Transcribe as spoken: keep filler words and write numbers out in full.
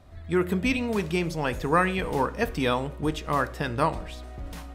You're competing with games like Terraria or F T L, which are ten dollars.